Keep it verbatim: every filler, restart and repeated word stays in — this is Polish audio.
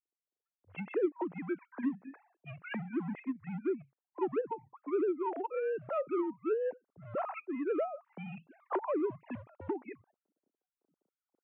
Dzisiaj wchodzimy w kryzys i przyjdziemy się bliżej problemom, które leżą na drodze naszej relacji z kochającym Bogiem.